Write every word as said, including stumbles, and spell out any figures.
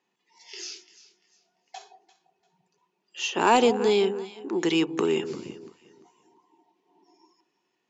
Жареные грибы.